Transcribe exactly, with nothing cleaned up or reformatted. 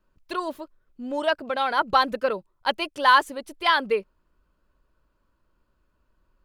ਧਰੁਵ, ਮੂਰਖ ਬਣਾਉਣਾ ਬੰਦ ਕਰੋ ਅਤੇ ਕਲਾਸ ਵਿੱਚ ਧਿਆਨ ਦੇ!